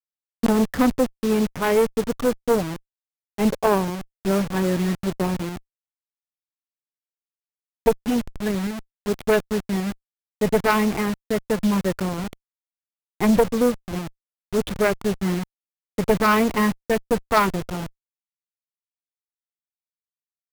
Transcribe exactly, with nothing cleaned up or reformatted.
to encompass the entire physical form and all your higher mental body. The peace ring, which represents the divine aspect of Mother God, and the blue flame, which represents the divine aspect of Father God.